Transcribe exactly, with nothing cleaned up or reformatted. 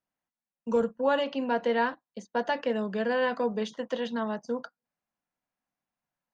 Gorpuarekin batera, ezpatak edo gerrarako beste tresna batzuk.